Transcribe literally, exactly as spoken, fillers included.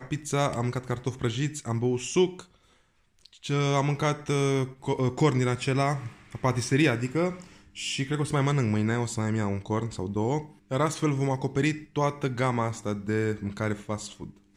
pizza, am mâncat cartofi prăjiți, am băut suc, am mâncat corn din acela, patiserie adică, și cred că o să mai mănânc mâine, o să mai iau un corn sau două. Iar astfel vom acoperi toată gama asta de mâncare fast food.